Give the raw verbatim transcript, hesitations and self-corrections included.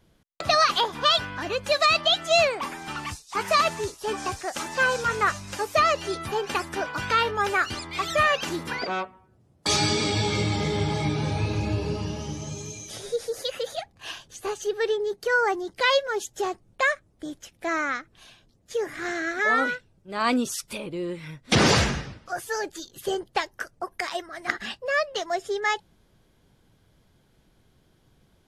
あとはえへんオルチュ版でちゅ。お掃除、洗濯、お買い物。お掃除、洗濯、お買い物。お掃除。久しぶりに今日はにかいもしちゃった。でちゅか。ちゅはー。おい、何してる？お掃除、洗濯、お買い物。何でもしまっ